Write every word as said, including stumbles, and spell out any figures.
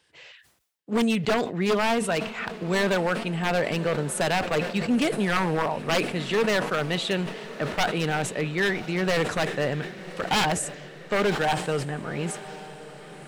when you don't realize like where they're working, how they're angled and set up, like you can get in your own world, right? Because you're there for a mission, a pro, you know, you're you're there to collect the, for us, photograph those memories.